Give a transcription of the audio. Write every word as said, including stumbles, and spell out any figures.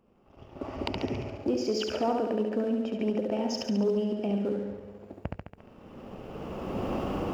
This is probably going to be the best movie ever.